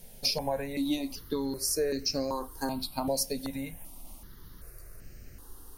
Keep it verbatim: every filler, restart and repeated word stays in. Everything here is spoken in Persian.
شماره یک دو سه چهار پنج تماس بگیری؟